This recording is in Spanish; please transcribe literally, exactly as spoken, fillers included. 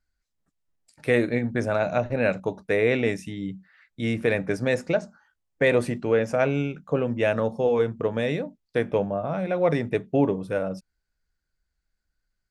que empiezan a, a generar cócteles y, y diferentes mezclas, pero si tú ves al colombiano joven promedio, te toma el aguardiente puro, o sea,